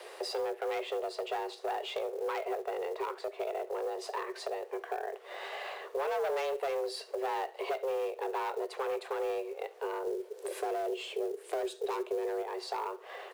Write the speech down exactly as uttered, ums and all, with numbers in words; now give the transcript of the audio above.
some information to suggest that she might have been intoxicated when this accident occurred. One of the main things that hit me about the twenty twenty um, footage, first documentary I saw,